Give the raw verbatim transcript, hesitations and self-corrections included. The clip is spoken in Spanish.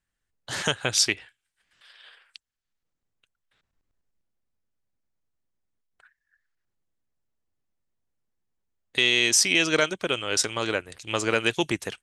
Sí. Eh, sí, es grande, pero no es el más grande. El más grande es Júpiter.